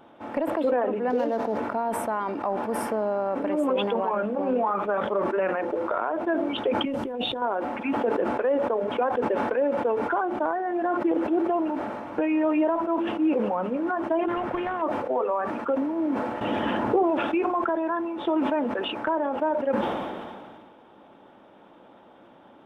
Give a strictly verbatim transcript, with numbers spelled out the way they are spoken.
Crezi că și problemele cu casa au pus presiune? Nu știu, mă, nu avea probleme cu casa, niște chestii așa, scrise de presă, umflate de presă. Casa aia era pierdută, era pe o firmă, dar el locuia acolo, adică nu... O firmă care era insolventă și care avea drept...